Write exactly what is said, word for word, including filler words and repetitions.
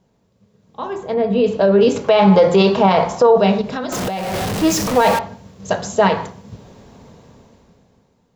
All his energy is already spent in the daycare, so when he comes back, he's quite subside.